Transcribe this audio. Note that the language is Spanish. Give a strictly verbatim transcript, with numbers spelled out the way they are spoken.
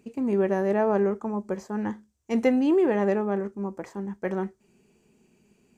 que mi verdadero valor como persona. Entendí mi verdadero valor como persona, perdón.